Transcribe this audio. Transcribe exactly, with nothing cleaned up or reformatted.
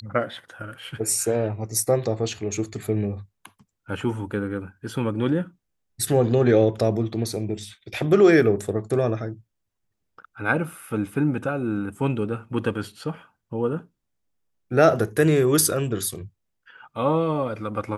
لا شفتهاش. بس آه، هتستمتع فشخ لو شفت الفيلم ده. هشوفه كده كده، اسمه ماجنوليا. اسمه ماجنوليا، اه، بتاع بول توماس اندرسون. بتحب له ايه لو اتفرجت له على حاجه؟ انا عارف الفيلم بتاع الفندق ده، بودابست، صح هو ده؟ لا، ده التاني ويس اندرسون. اه اتل-